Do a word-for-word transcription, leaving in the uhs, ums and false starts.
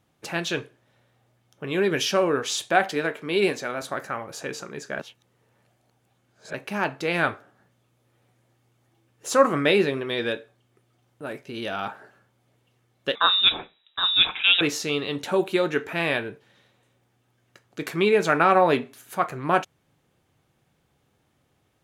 attention when you don't even show respect to the other comedians. You know, that's what I kind of want to say to some of these guys. It's like, God damn. It's sort of amazing to me that, like, the, uh, the scene in Tokyo, Japan, the comedians are not only fucking much